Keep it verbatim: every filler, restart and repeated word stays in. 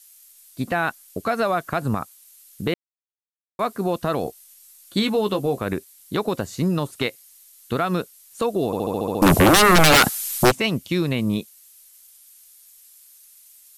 ギター、岡澤一馬。ベース、川久保太郎。キーボードボーカル、横田慎之介。ドラム、そごう。にせんきゅうねんに